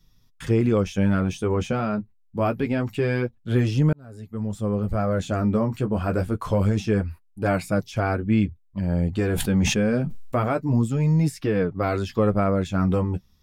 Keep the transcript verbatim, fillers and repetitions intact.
خیلی آشنایی نداشته باشن، باید بگم که رژیم نزدیک به مسابقه پرورش اندام که با هدف کاهش درصد چربی گرفته میشه، فقط موضوع این نیست که ورزشکار پرورش اندام